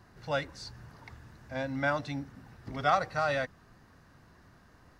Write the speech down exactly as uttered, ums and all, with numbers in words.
plates and mounting without a kayak.